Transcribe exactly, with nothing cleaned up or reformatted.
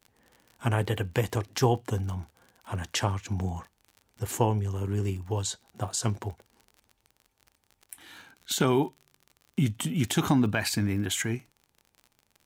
and I did a better job than them, and I charged more. The formula really was that simple. So you you took on the best in the industry.